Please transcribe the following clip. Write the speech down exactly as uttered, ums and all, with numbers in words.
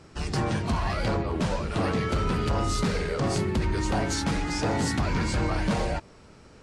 I am the one hiding under your stairs. Niggas like snakes and spiders in my hair.